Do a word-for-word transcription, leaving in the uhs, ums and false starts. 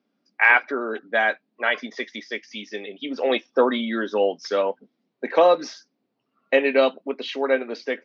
after that nineteen sixty-six season, and he was only thirty years old. So the Cubs ended up with the short end of the stick